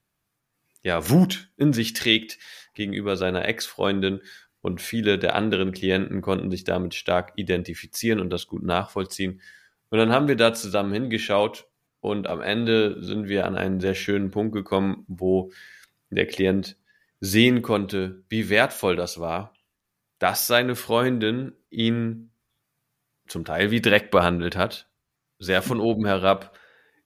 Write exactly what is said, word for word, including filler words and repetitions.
ja, Wut in sich trägt gegenüber seiner Ex-Freundin. Und viele der anderen Klienten konnten sich damit stark identifizieren und das gut nachvollziehen. Und dann haben wir da zusammen hingeschaut und am Ende sind wir an einen sehr schönen Punkt gekommen, wo der Klient sehen konnte, wie wertvoll das war, dass seine Freundin ihn zum Teil wie Dreck behandelt hat, sehr von oben herab,